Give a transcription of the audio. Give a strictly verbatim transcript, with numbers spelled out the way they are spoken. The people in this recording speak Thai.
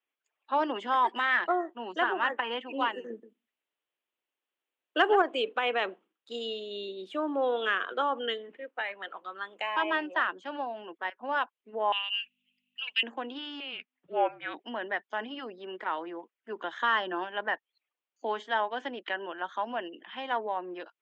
เพราะว่าหนูชอบมาก เออ หนูแล้วปกสามารถไปได้ทุอืกวัน ม ๆ แล้วปแล้ว กติไปแบบกี่ชั่วโมงอะ รอบหนึ่งที่ไปเหมือนออกกำลังกาปย ระมาณ อย่างเงี้สาย? ม ชั่วโมงหนูไป เพราะว่าวอร์ม หนูเป็นคนที่อืวอร์มเยอะ ม เหมือนแบบตอนที่อยู่ยิมเก่า อยู่ อยู่กับค่ายเนาะ แล้วแบบโคชเราก็สนิทกันหมด แล้วเขาเหมือนให้เราวอร์มเยอะ